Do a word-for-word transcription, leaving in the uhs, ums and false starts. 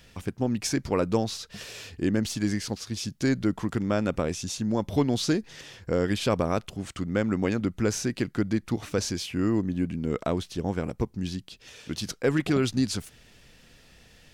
parfaitement mixé pour la danse. Et même si les excentricités de Crooked Man apparaissent ici moins prononcées, euh, Richard Barat trouve tout de même le moyen de placer quelques détours facétieux au milieu d'une house tirant vers la pop music. Le titre Every Killer Needs a